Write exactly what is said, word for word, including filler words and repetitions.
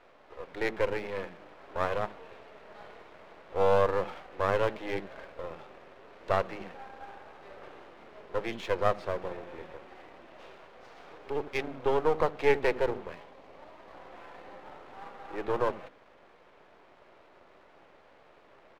Play कर रही हैं माहिरा, और माहिरा की एक दादी है नवीन शहजाद साहिबा वो प्ले कर, तो इन दोनों का केयर टेकर हूं मैं। ये दोनों